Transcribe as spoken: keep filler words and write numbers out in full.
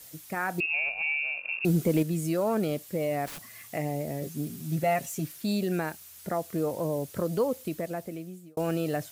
capi in televisione per eh, diversi film proprio oh, prodotti per la televisione, la